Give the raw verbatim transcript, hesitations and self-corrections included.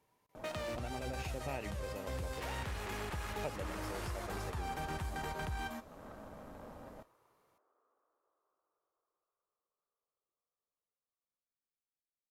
hanem a levesse várjunk az aratlatot. Hadd legyen az országban szegény.